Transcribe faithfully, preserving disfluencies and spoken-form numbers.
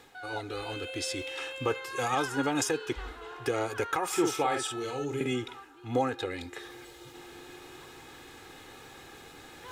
on the on the P C. But uh, as Nirvana said, the the, the curfew flights we're already monitoring.